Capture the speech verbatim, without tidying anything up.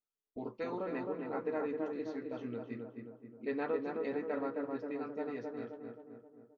Urteurren egunek atera dituzte isiltasunetik, Lenarotik herritar baten testigantzari esker.